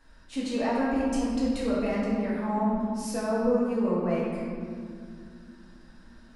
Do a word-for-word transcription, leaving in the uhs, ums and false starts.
Should you ever be tempted to abandon your home, so will you awake.